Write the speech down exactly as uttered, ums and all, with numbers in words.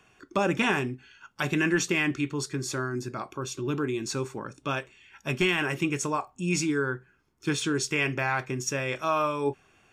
But again, I can understand people's concerns about personal liberty and so forth. But again, I think it's a lot easier to sort of stand back and say, oh,